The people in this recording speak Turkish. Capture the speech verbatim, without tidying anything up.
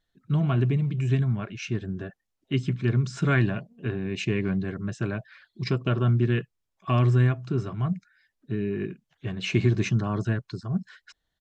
Normalde benim bir düzenim var iş yerinde. Ekiplerim sırayla e, şeye gönderirim. Mesela uçaklardan biri arıza yaptığı zaman, e, yani şehir dışında arıza yaptığı zaman